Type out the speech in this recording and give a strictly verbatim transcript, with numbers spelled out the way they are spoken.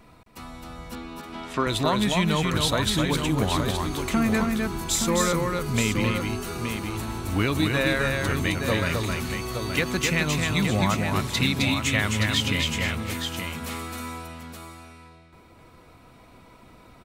For as long as you know precisely what you want, kind of, sort of, maybe, maybe, we'll be there to make the link. Get the channels you want with T V Channel Exchange.